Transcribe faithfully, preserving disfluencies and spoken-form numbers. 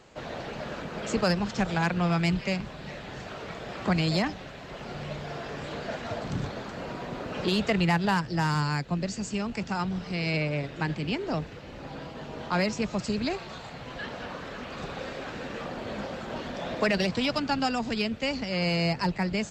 Si podemos charlar nuevamente con ella y terminar la, la conversación que estábamos eh, manteniendo. A ver si es posible. Bueno, que le estoy yo contando a los oyentes, eh, alcaldesa